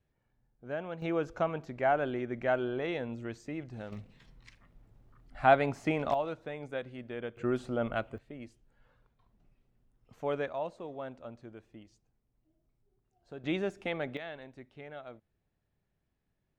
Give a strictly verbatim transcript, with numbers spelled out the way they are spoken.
Then when he was come into Galilee, the Galileans received him, having seen all the things that he did at Jerusalem at the feast. For they also went unto the feast. So Jesus came again into Cana of